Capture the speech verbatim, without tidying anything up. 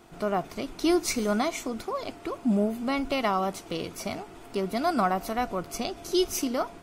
তো রাত্রে কেউ ছিল না, শুধু একটু মুভমেন্টের আওয়াজ পেয়েছেন, কেউ যেন নড়াচড়া করছে। কি ছিল